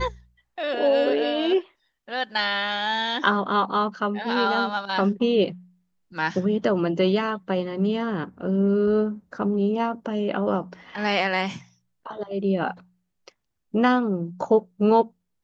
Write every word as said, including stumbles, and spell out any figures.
เออโอ้เออเออยเลิศนะเอาเอาเอาคำพี่เออเอานั่งเอามามาคำพี่มาโอ้ยแต่มันจะยากไปนะเนี่ยเออคำนี้ยากไปเอาแบบอะไรอะไรอะไรดีอะนั่งคบงบ